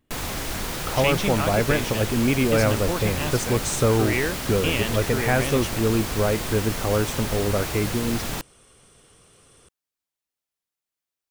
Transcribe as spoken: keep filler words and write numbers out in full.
colorful and vibrant, but like immediately I was like, damn, this looks so good. Like it has those really bright, vivid colors from old arcade games.